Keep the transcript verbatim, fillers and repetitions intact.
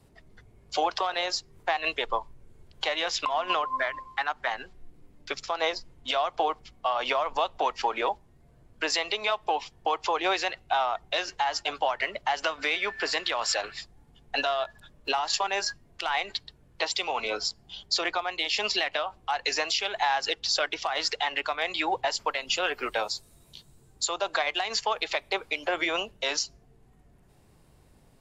Fourth one is pen and paper. Carry a small notepad and a pen. Fifth one is your port, uh, your work portfolio. Presenting your por portfolio is an uh, is as important as the way you present yourself. And the last one is client testimonials. So recommendations letter are essential as it certifies and recommend you as potential recruiters. So the guidelines for effective interviewing is